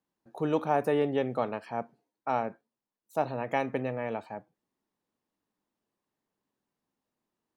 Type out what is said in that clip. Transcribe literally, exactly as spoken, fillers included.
คุณลูกค้าใจเย็นๆก่อนนะครับอ่าสถานการณ์เป็นยังไงเหรอครับ